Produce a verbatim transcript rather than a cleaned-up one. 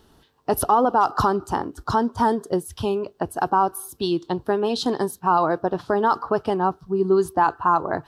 It's all about content. Content is king. It's about speed. Information is power. But if we're not quick enough, we lose that power.